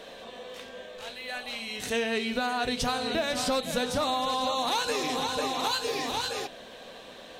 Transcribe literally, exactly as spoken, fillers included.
علی علی خیبر کنده شد ز جا علی علی علی